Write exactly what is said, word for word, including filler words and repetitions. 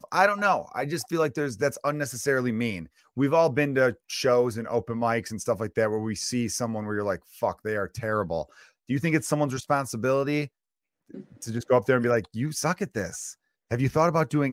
I don't know. I just feel like there's that's unnecessarily mean. We've all been to shows and open mics and stuff like that where we see someone where you're like, fuck, they are terrible. Do you think it's someone's responsibility to just go up there and be like, you suck at this? Have you thought about doing